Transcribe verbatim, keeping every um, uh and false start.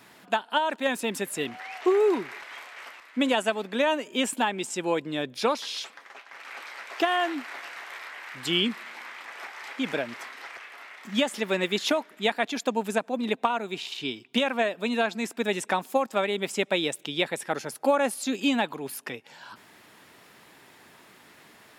Да, ар пи эм семьдесят семь. У-у-у. Меня зовут Глен, и с нами сегодня Джош, Кен, Ди и Брент. Если вы новичок, я хочу, чтобы вы запомнили пару вещей. Первое, вы не должны испытывать дискомфорт во время всей поездки, ехать с хорошей скоростью и нагрузкой.